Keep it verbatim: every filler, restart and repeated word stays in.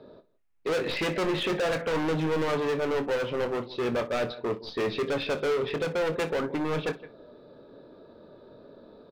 এবার সে তো নিশ্চয়ই তার একটা অন্য জীবনও আছে যেখানে ও পড়াশোনা করছে বা কাজ করছে, সেটার সাথে সেটা তো ওকে কন্টিনিউয়াস